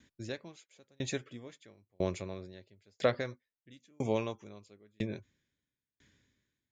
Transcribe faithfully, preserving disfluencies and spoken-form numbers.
Z jakąż przeto niecierpliwością, połączoną z niejakim przestrachem, liczył wolno płynące godziny.